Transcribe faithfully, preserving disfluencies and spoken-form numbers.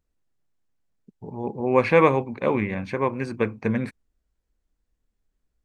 هو هو شبهه قوي يعني، شبهه بنسبة ثمانين.